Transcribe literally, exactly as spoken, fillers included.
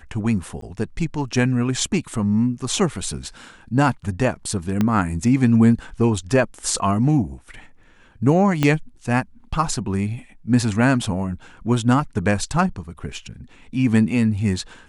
to Wingfold that people generally speak from the surfaces, not the depths of their minds, even when those depths are moved. Nor yet that possibly Missus Ramshorn was not the best type of a Christian, even in his